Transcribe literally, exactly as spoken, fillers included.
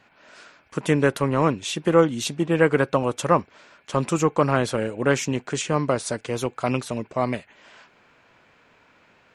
푸틴 대통령은 십일월 이십일일에 그랬던 것처럼 전투 조건 하에서의 오레슈니크 시험 발사 계속 가능성을 포함해